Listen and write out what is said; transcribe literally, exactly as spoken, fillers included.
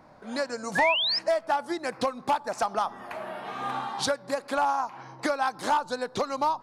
né de nouveau et ta vie ne tourne pas semblable. Je déclare que la grâce de l'étonnement